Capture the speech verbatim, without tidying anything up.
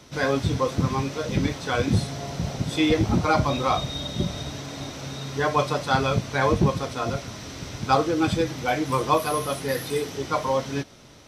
ट्रॅव्हलची बस क्रमांक M H चाळीस सी एम अकरा पंधरा या बसचा चालक ट्रॅव्हल्स बसचा चालक दारूच्या नशेत गाडी भरधाव चालवत असल्याचे एका प्रवाशाने